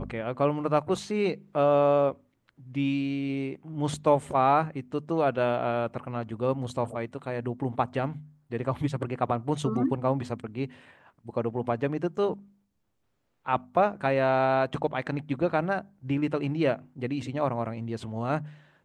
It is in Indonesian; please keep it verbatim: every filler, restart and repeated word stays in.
Oke, okay, kalau menurut aku sih uh, di Mustafa itu tuh ada uh, terkenal juga. Mustafa itu kayak dua puluh empat jam. Jadi kamu bisa pergi kapanpun, subuh pun kamu bisa pergi, buka dua puluh empat jam. Itu tuh apa kayak cukup ikonik juga karena di Little India. Jadi isinya orang-orang India semua.